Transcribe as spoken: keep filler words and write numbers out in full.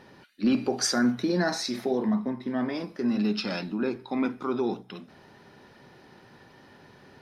L'ipoxantina si forma continuamente nelle cellule come prodotto